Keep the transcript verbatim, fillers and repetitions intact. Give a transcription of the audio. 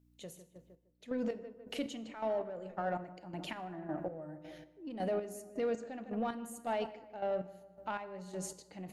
just threw the kitchen towel really hard on the on the counter, or, you know, there was there was kind of one spike of I was just kind of